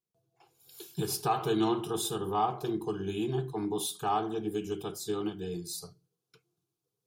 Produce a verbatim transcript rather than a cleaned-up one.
È stata inoltre osservata in colline con boscaglie di vegetazione densa.